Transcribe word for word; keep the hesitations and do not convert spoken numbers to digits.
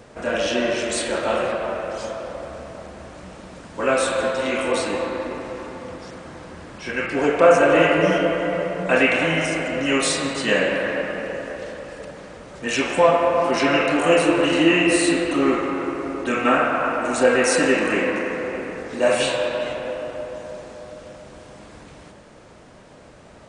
d'Alger jusqu'à Paris. Voilà ce que dit Rosé. Je ne pourrais pas aller ni à l'église ni au cimetière, mais je crois que je ne pourrais oublier ce que demain vous allez célébrer, la vie.